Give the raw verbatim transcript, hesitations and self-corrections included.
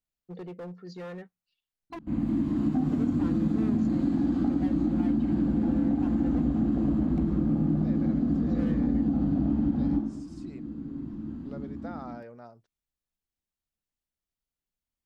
punto di confusione. Dove stanno? Non sei adesso hai Eh, veramente, eh, sì, mm, la verità è un'altra.